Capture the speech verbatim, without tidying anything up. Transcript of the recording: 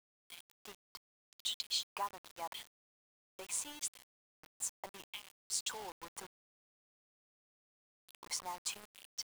They did. The tradition gathered together. They seized their weapons, and the Arabs tore with the It was now too late.